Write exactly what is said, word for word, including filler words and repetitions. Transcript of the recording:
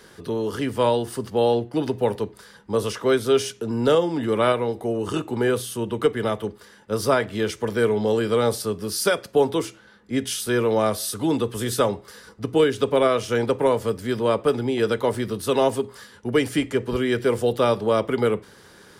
do rival Futebol Clube do Porto. Mas as coisas não melhoraram com o recomeço do campeonato. As Águias perderam uma liderança de sete pontos e desceram à segunda posição. Depois da paragem da prova devido à pandemia da covid dezanove, o Benfica poderia ter voltado à primeira.